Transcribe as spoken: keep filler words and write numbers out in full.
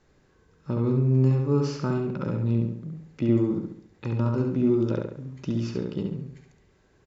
I will never sign any bill another bill like this again